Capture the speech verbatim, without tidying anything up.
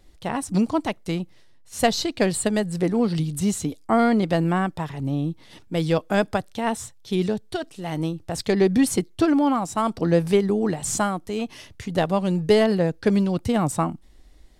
vous me contactez. Sachez que le Sommet du vélo, je l'ai dit, c'est un événement par année, mais il y a un podcast qui est là toute l'année parce que le but, c'est tout le monde ensemble pour le vélo, la santé, puis d'avoir une belle communauté ensemble.